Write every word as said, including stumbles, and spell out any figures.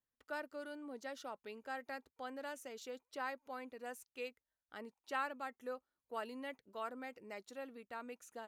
उपकार करून म्हज्या शॉपिंग कार्टांत पंदरा सैैशे चाय पॉयंट रस्क केक आनी चार बाटल्यो क्वॉलिनट गॉरमेट नेचरल व्हिटा मिक्स घाल.